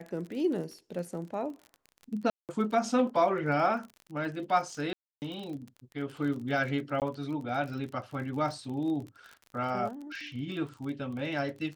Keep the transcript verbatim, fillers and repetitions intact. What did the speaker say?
Campinas? Para São Paulo? Então, eu fui para São Paulo já, mas de passeio, assim, porque eu fui, viajei para outros lugares, ali para Foz do Iguaçu, para Ah, Chile eu fui também, aí teve